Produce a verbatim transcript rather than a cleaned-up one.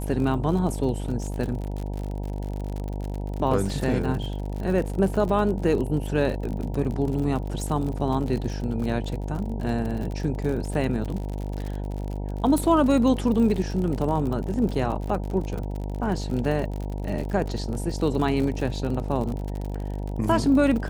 isterim, yani bana has olsun isterim bazı Bence de ya. şeyler. Evet, mesela ben de uzun süre böyle burnumu yaptırsam mı falan diye düşündüm gerçekten. Ee, çünkü sevmiyordum. Ama sonra böyle bir oturdum bir düşündüm, tamam mı? Dedim ki ya bak Burcu, sen şimdi e, kaç yaşındasın? İşte o zaman yirmi üç yaşlarında falanım. Hı Sen hı. şimdi böyle bir